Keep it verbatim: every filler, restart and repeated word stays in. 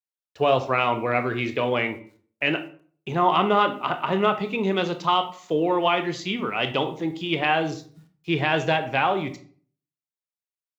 twelfth round, wherever he's going. And, you know, I'm not, I, I'm not picking him as a top four wide receiver. I don't think he has, he has that value.